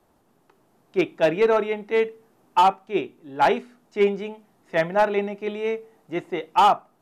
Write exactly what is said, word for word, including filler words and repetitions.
कि career oriented आपके life changing seminar लेने के लिए, जिससे आप